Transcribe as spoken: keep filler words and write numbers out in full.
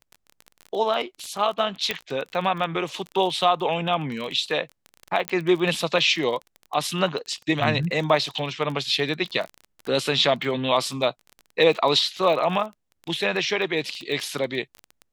olay sahadan çıktı. Tamamen böyle futbol sahada oynanmıyor. İşte herkes birbirine sataşıyor. Aslında değil mi? Hani Hı-hı. en başta konuşmanın başında şey dedik ya, Galatasaray'ın şampiyonluğu aslında evet alıştılar ama bu sene de şöyle bir etki, ekstra bir